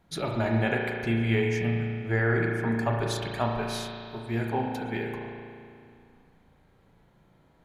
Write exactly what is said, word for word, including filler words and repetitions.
of magnetic deviation vary from compass to compass or vehicle to vehicle.